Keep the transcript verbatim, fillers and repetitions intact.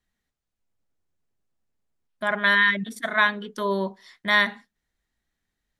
karena diserang gitu. Nah,